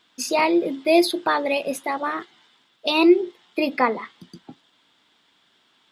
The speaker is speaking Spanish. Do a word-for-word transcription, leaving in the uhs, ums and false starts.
La residencia de su padre estaba en Trikala.